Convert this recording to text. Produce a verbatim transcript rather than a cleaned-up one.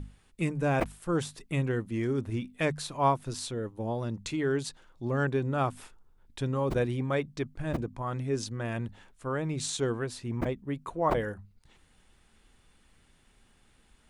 In that first interview, the ex-officer volunteers learned enough to know that he might depend upon his man for any service he might require.